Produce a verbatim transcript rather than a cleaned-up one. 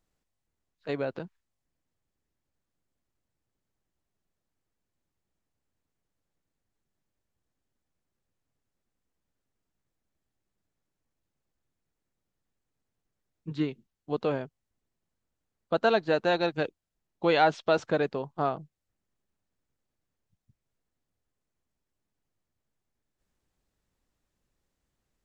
सही बात है। जी, वो तो है। पता लग जाता है अगर घर, कोई आसपास करे तो, हाँ।